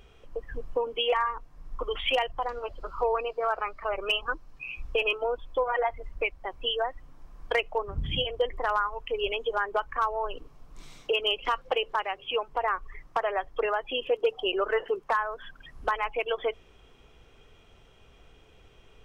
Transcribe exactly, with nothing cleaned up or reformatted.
Es justo un día crucial para nuestros jóvenes de Barranca Bermeja. Tenemos todas las expectativas, reconociendo el trabajo que vienen llevando a cabo en, en esa preparación para, para las pruebas I F E S, de que los resultados van a ser los